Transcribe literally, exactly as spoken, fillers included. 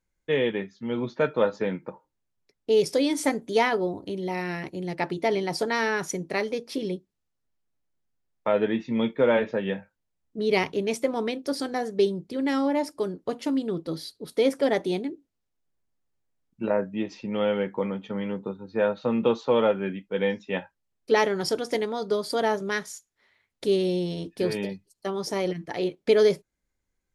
Eres, me gusta tu acento. Eh, estoy en Santiago, en la, en la capital, en la zona central de Chile. Padrísimo. ¿Y qué hora es allá? Mira, en este momento son las veintiuna horas con ocho minutos. ¿Ustedes qué hora tienen? Las diecinueve con ocho minutos, o sea, son dos horas de diferencia. Claro, nosotros tenemos dos horas más que, que ustedes. Sí. Estamos adelantados. Pero